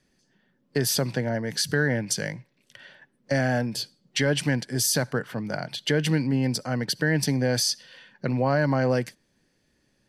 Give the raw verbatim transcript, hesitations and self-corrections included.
is something I'm experiencing. And judgment is separate from that. Judgment means I'm experiencing this, and why am I like